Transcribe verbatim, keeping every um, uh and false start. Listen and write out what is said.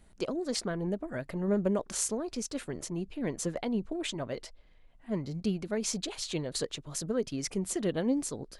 The oldest man in the borough can remember not the slightest difference in the appearance of any portion of it, and indeed the very suggestion of such a possibility is considered an insult.